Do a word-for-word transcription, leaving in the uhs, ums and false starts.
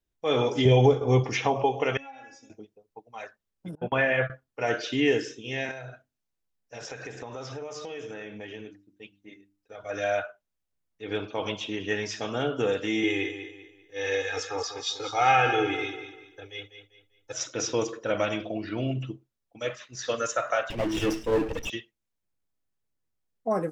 Pô, eu- E eu, vou eu vou puxar um pouco para minha área, assim, vou entender um pouco mais. E como é para ti, assim, é essa questão das relações, né? Imagino que tu tem que trabalhar eventualmente gerenciando ali é, as relações de trabalho e também essas pessoas que trabalham em conjunto. Como é que funciona essa parte mais de gestor para ti? Olha,